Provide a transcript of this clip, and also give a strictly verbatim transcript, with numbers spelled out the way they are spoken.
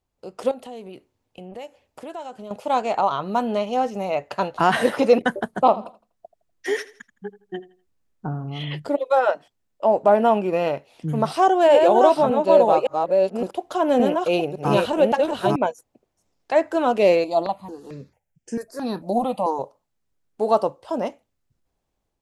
어, 그런 타입인데 그러다가 그냥 쿨하게 어, 안 맞네 헤어지네 약간 아, 이렇게 되는 거. 아, 그러면 어, 말 나온 김에 그러면 음. 하루에 여러 번들 막 나를 그 톡하는 애인 그냥 아, 하루에 딱 한 번만 깔끔하게 연락하는 애인. 둘 중에 뭐를 더 뭐가 더 편해?